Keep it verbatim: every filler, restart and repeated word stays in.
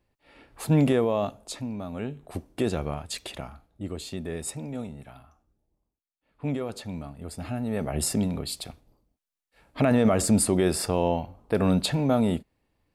훈계와 책망을 굳게 잡아 지키라. 이것이 내 생명이니라. 훈계와 책망, 이것은 하나님의 말씀인 것이죠. 하나님의 말씀 속에서 때로는 책망이